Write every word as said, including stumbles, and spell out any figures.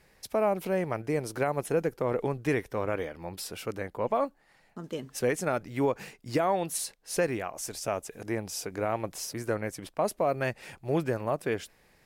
Parāna Freimana, dienas grāmatas redaktore un direktore arī ar mums šodien kopā. Labdien! Sveicināti, jo jauns seriāls ir sācies dienas grāmatas izdevniecības paspārnē. Mūsdienu latviešu